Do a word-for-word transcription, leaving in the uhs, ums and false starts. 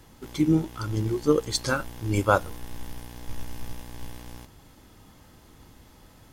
Este último a menudo está nevado.